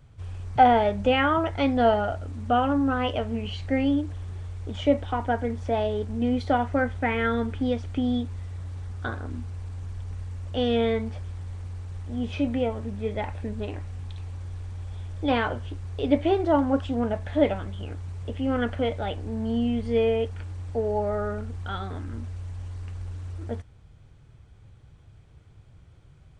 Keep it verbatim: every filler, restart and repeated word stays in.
uh, down in the bottom right of your screen, it should pop up and say new software found, P S P, um, and you should be able to do that from there. Now, it depends on what you want to put on here. If you want to put like music or um,